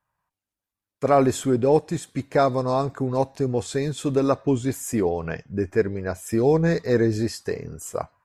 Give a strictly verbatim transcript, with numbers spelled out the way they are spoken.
Tra le sue doti spiccavano anche un ottimo senso della posizione, determinazione e resistenza.